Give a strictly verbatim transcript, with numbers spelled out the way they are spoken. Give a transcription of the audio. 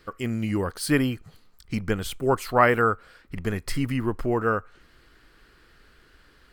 in New York City. He'd been a sports writer. He'd been a T V reporter.